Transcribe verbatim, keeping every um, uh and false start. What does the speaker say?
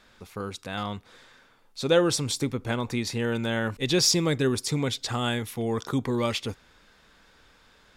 the first down. So there were some stupid penalties here and there. It just seemed like there was too much time for Cooper Rush to